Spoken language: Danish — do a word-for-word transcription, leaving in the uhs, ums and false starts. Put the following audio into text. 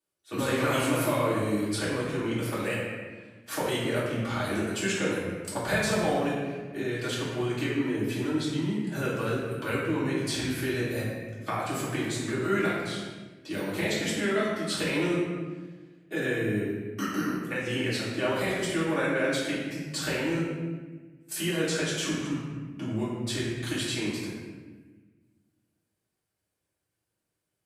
som ligger inden for øh, tre hundrede kilometer fra land, for ikke at blive pejlet af tyskerne. Og panservogne, øh, der skulle bryde igennem øh, fjendernes linje, havde brevduer med i tilfælde af radioforbindelsen blev ødelagt. De amerikanske styrker, de trænede øh, alene, altså de amerikanske styrker under anden verdenskrig, de trænede fireoghalvtreds tusind duer til krigstjeneste.